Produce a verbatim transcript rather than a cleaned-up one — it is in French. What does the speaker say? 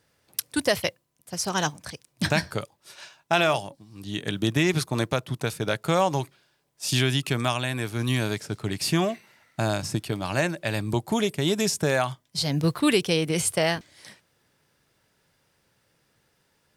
Tout à fait, ça sera à la rentrée. D'accord. Alors, on dit L B D parce qu'on n'est pas tout à fait d'accord. Donc, si je dis que Marlène est venue avec sa collection, euh, c'est que Marlène, elle aime beaucoup les cahiers d'Esther. J'aime beaucoup les cahiers d'Esther.